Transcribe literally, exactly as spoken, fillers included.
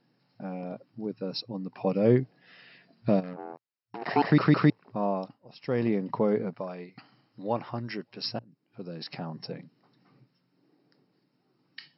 uh, with us on the Poddo. Uh, our Australian quota by one hundred percent for those counting.